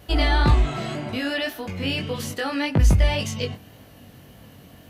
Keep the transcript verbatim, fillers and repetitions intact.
Beautiful people still make mistakes. It